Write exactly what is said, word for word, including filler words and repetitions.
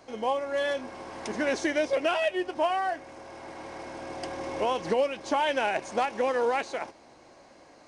The motor in. He's going to see this one. No, I need the part. Well, it's going to China. It's not going to Russia.